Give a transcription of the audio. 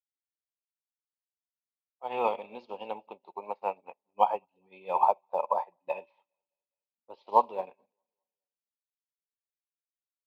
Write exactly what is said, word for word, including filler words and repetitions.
أيوه، النسبة هنا ممكن تكون مثلًا من واحد لمِيّة أو حتى واحد لألف بس برضه يعني